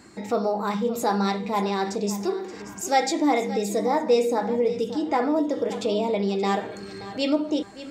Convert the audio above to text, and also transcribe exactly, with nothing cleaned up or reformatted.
తత్వము అహింసా మార్గాన్ని ఆచరిస్తూ స్వచ్ఛ భారత్ దిశగా దేశ అభివృద్ధికి తమ వంతు కృషి చేయాలని అన్నారు. విముక్తి